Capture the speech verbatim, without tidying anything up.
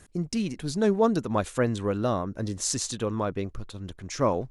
Indeed, it was no wonder that my friends were alarmed and insisted on my being put under control.